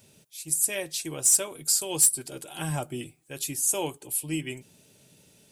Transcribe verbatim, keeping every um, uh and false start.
She said she was so exhausted at Ahaby that she thought of leaving.